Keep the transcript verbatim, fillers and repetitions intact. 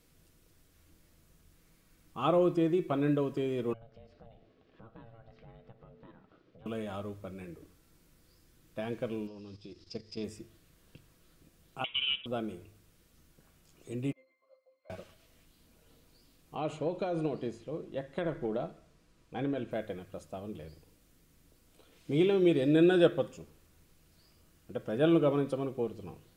ఆరవ తేదీ పన్నెండవ తేదీ జూలై ఆరు పన్నెండు ట్యాంకర్లో నుంచి చెక్ చేసి దాన్ని ఎన్డీటీవీ కూడా పంపారు. ఆ షోకాజ్ నోటీస్లో ఎక్కడ కూడా యానిమల్ ఫ్యాట్ అనే ప్రస్తావన లేదు. మిగిలిన మీరు ఎన్నెన్నో చెప్పచ్చు, అంటే ప్రజలను గమనించమని కోరుతున్నాం.